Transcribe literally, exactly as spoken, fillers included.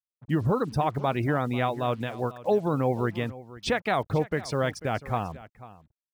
You've heard him talk about it here on the Out Loud Network over and over again. Check out Cope X R X dot com.